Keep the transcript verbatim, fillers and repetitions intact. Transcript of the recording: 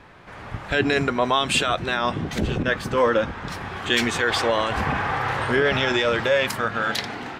Heading into my mom's shop now, which is next door to Jamie's hair salon. We were in here the other day for her